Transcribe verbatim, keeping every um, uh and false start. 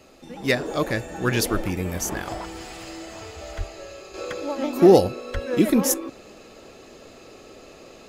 Yeah, okay. We're just repeating this now. Cool. You can...